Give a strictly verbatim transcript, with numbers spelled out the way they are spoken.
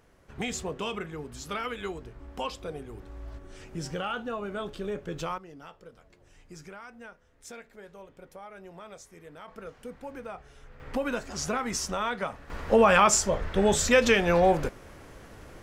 Mi smo dobri ljudi, zdravi ljudi, pošteni ljudi. Izgradnja ove velike lijepe džamije je napredak. Izgradnja crkve dole, pretvaranje u manastir je napredak. To je pobjeda, pobjeda zdravih snaga. Ovaj asfalt, ovo sjeđenje ovde.